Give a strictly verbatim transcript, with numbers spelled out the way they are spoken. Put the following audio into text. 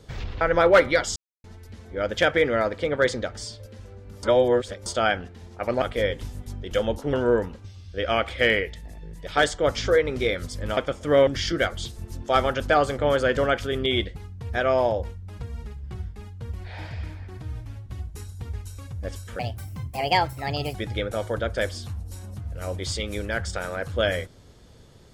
Out of my way, yes! You are the champion, you are the king of racing ducks. Go, it's time. I've unlocked Arcade, the Domokun Room, the Arcade, the high score training games, and like the throne shootouts. five hundred thousand coins I don't actually need at all. That's pretty. There we go. No, I need to beat the game with all four duck types. And I will be seeing you next time I play